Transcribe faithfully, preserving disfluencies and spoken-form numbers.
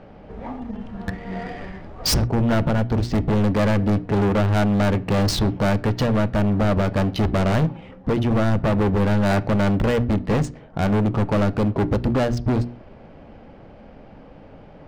Sakumna aparatur sipil negara di Kelurahan Margasuka, Kecamatan Babakan, Ciparai, pejumaah paboberang ngalakonan rapid test anu dikokolakeun ku petugas pus